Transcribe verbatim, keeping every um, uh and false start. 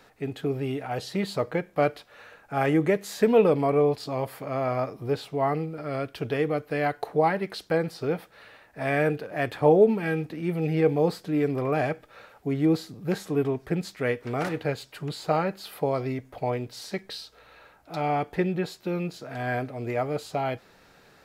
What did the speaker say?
into the I C socket, but uh, you get similar models of uh, this one uh, today, but they are quite expensive. And at home, and even here mostly in the lab, we use this little pin straightener. It has two sides for the zero point six uh, pin distance, and on the other side